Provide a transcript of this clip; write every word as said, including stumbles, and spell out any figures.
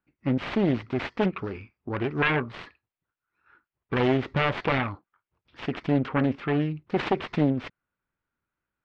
and sees distinctly what it loves. Blaise Pascal, sixteen twenty-three to sixteen